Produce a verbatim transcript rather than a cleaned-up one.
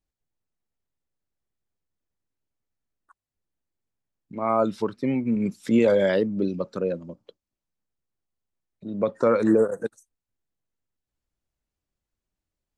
مع الفورتين فيه عيب بالبطارية ده برضه. البطارية